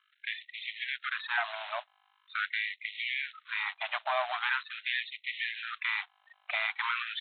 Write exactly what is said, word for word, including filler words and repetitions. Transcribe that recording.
es difícil parecerme, ¿no? O sea, que, que, que yo pueda volver a ser ese que, que, que, que me